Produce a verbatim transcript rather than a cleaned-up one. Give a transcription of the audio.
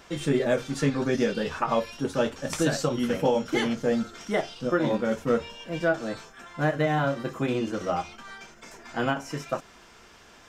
Literally every single video they have just like a set something. uniform cleaning yeah. thing. Yeah, that brilliant. All go through. Exactly. They are the queens of that, and that's just the